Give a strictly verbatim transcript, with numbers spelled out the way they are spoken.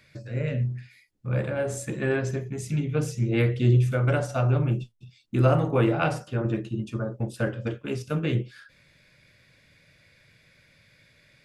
velho, eu era, se- era sempre nesse nível assim. E aqui a gente foi abraçado realmente. E lá no Goiás, que é onde aqui a gente vai com certa frequência também,